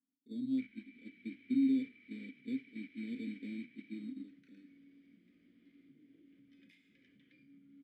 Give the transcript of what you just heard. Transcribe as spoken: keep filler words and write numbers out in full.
Bernhard ist als Begründer der Death and Modern Dance Bewegung unterstellt.